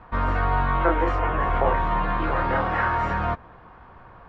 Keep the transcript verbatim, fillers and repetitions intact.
From this moment forth, you are known as